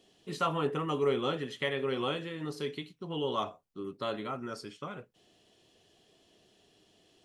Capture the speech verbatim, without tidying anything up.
Eles estavam entrando na Groenlândia, eles querem a Groenlândia e não sei o que, que, que rolou lá. Tu tá ligado nessa história?